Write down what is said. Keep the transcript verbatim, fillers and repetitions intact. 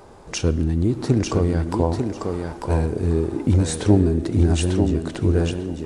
potrzebne nie tylko jako instrument i narzędzie, które